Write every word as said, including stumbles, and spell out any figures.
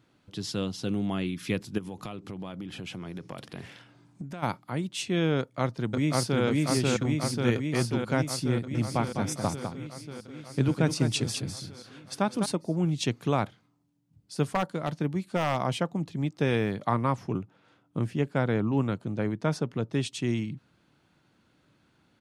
să, să nu mai fie atât de vocal probabil și așa mai departe. Da, aici ar trebui ar să trebui să, să, să de educație din partea statului. Educație în ce sens? Statul să comunice clar, să facă, ar trebui ca, așa cum trimite ANAF-ul în fiecare lună, când ai uitat să plătești cei